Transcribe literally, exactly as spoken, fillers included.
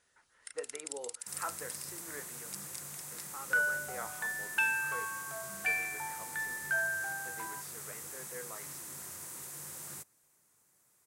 that they will have their sin revealed. And Father, when they are humbled, we pray that they would come to you, that they would surrender their lives to you.